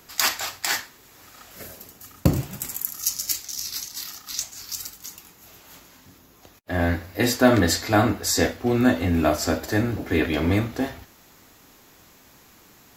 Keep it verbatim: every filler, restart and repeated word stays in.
Esta mezcla se pone en la sartén previamente.